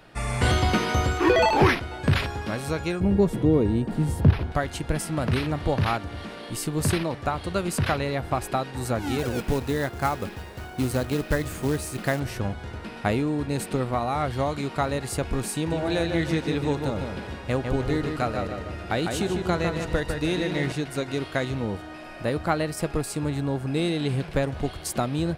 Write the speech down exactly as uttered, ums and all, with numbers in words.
Mas o zagueiro não gostou e quis partir pra cima dele na porrada. E se você notar, toda vez que o Calera é afastado do zagueiro, o poder acaba e o zagueiro perde forças e cai no chão. Aí o Nestor vai lá, joga e o Calera se aproxima, olha a energia dele voltando. É o poder do Calera. Aí tira o Calera de perto dele, a energia do zagueiro cai de novo. Daí o Calera se aproxima de novo nele, ele recupera um pouco de estamina